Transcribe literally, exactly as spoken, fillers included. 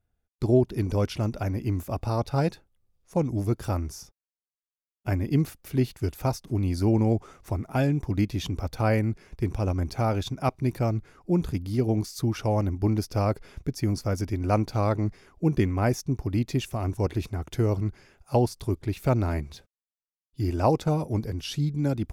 Droht in Deutschland eine Impfapartheid? Von Uwe Kranz. Eine Impfpflicht wird fast unisono von allen politischen Parteien, den parlamentarischen Abnickern und Regierungszuschauern im Bundestag bzw. den Landtagen und den meisten politisch verantwortlichen Akteuren ausdrücklich verneint. Je lauter und entschiedener die